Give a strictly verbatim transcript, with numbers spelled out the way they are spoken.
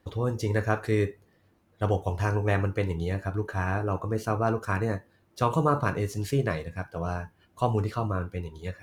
ขอโทษจริงๆนะครับคือระบบของทางโรงแรมมันเป็นอย่างนี้ครับลูกค้าเราก็ไม่ทราบว่าลูกค้าเนี่ยจองเข้ามาผ่านเอเจนซี่ไหนนะครับแต่ว่าข้อมูลที่เข้ามามันเป็นอย่างนี้ครับ